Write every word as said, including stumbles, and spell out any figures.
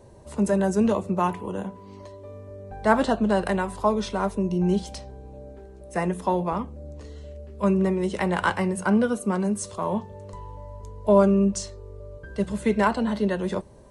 von seiner Sünde offenbart wurde. David hat mit einer Frau geschlafen, die nicht seine Frau war, und nämlich eine, eines anderen Mannes Frau. Und der Prophet Nathan hat ihn dadurch